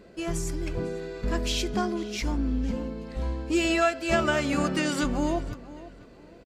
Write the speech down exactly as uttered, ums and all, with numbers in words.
Если, как считал ученый, ее делают из букв